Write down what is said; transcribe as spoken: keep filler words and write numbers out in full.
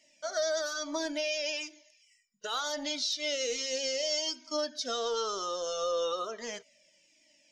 आमने दानिश को छोड़